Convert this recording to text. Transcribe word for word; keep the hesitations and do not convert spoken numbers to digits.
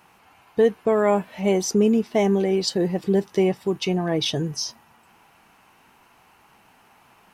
Bibbora has many families who have lived there for generations.